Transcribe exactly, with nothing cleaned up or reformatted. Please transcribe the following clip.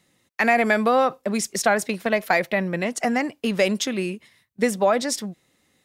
And I remember we started speaking for like five, ten minutes. And then eventually this boy just